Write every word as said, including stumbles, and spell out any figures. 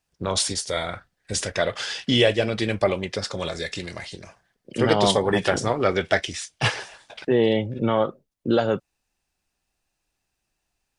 No, sí está, está caro. Y allá no tienen palomitas como las de aquí, me imagino. Creo que tus No, aquí favoritas, ¿no? no. Las de Takis. Sí, no, las